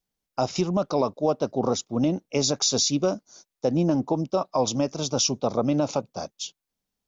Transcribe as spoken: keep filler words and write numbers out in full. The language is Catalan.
Afirma que la quota corresponent és excessiva tenint en compte els metres de soterrament afectats.